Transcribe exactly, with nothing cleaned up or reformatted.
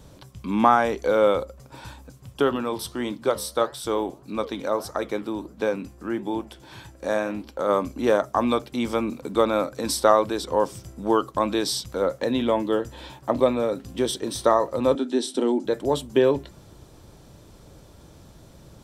my uh, terminal screen got stuck, so nothing else I can do than reboot. And um, yeah, I'm not even gonna install this or work on this uh, any longer. I'm gonna just install another distro that was built